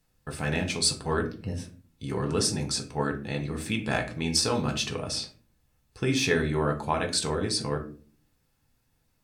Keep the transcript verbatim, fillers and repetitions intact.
Your financial support, yes, your listening support, and your feedback means so much to us. Please share your aquatic stories or